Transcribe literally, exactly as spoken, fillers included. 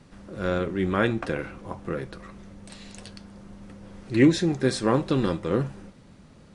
uh, reminder operator. Using this random number,